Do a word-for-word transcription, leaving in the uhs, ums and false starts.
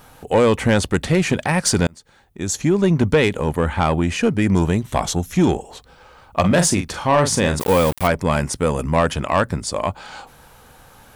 Oil transportation accidents is fueling debate over how we should be moving fossil fuels. A messy tar sands oil pipeline spill in March in Arkansas